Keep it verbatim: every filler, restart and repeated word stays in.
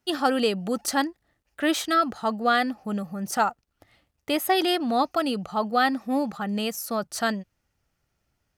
उनीहरूले बुझ्छन्, कृष्ण भगवान हुनुहुन्छ, त्यसैले म पनि भगवान हुँ भन्ने सोच्छन्।